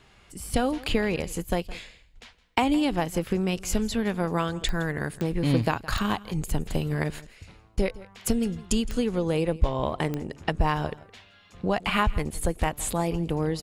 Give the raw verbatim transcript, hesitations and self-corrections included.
so curious. It's like any of us, if we make some sort of a wrong turn, or if maybe if mm. we got caught in something, or if there's something deeply relatable and about what happens, it's like that sliding doors